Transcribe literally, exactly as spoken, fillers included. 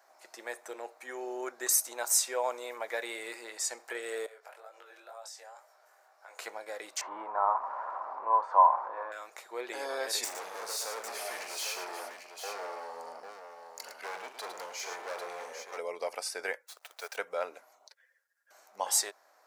che ti mettono più destinazioni, magari sempre parlando dell'Asia, anche magari Cina, non lo so, eh, anche quelli... Eh sì, sarà difficile scegliere. Prima di tutto dobbiamo scegliere quale valuta fra ste tre, sono tutte e tre belle. Ma sì.